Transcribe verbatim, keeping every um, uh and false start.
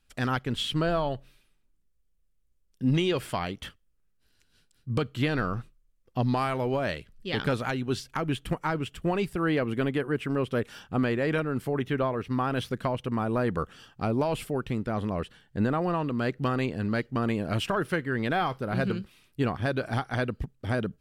and I can smell neophyte, beginner a mile away. Yeah. Because I was I was tw- I was twenty-three. I was going to get rich in real estate. I made eight hundred forty-two dollars minus the cost of my labor. I lost fourteen thousand dollars, and then I went on to make money and make money. I started figuring it out that I had mm-hmm. to, you know, had to I had to had to